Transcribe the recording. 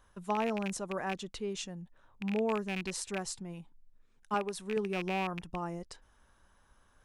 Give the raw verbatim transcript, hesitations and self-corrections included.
The violence of her agitation more than distressed me. I was really alarmed by it.